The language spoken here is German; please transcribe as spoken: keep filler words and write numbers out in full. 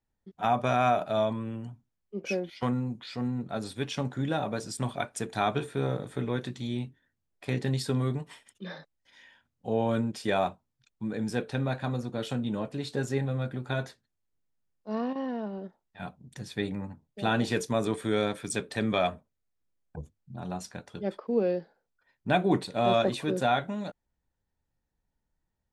aber ähm, Okay. schon, schon, also es wird schon kühler, aber es ist noch akzeptabel für, für Leute, die Kälte nicht so mögen. Und ja, im im September kann man sogar schon die Nordlichter sehen, wenn man Glück hat. Ah, Ja, deswegen ja, plane ich jetzt mal so für, für September einen ja, Alaska-Trip. cool. Na gut, Das ist äh, ja ich würde cool. sagen,